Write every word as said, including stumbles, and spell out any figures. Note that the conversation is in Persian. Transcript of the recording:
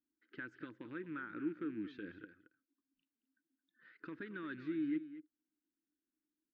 که از کافه های معروف بوشهره. کافه ناجی یک